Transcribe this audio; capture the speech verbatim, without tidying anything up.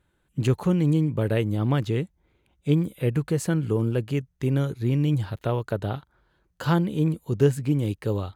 ᱡᱚᱠᱷᱚᱱ ᱤᱧᱤᱧ ᱵᱟᱰᱟᱭ ᱧᱟᱢᱟ ᱡᱮ ᱤᱧ ᱮᱰᱩᱠᱮᱥᱚᱱ ᱞᱳᱱ ᱞᱟᱹᱜᱤᱫ ᱛᱤᱱᱟᱹᱜ ᱨᱤᱱ ᱤᱧ ᱦᱟᱛᱟᱣ ᱟᱠᱟᱫᱟ ᱠᱷᱟᱱ ᱤᱧ ᱩᱫᱟᱹᱥ ᱜᱤᱧ ᱟᱹᱭᱠᱟᱹᱣᱟ ᱾